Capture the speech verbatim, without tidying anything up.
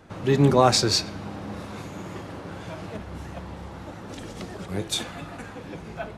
Reading glasses. Right.